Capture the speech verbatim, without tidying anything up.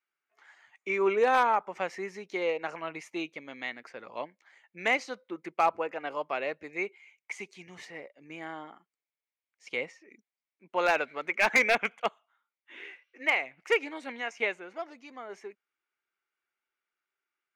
Η Ιουλία αποφασίζει και να γνωριστεί και με μένα, ξέρω εγώ, μέσω του τυπά που έκανα εγώ παρέ, επειδή ξεκινούσε μία σχέση. Πολλά ερωτηματικά είναι αυτό. Ναι, ξεκινούσε μια σχέση. Πάντως και είμαστε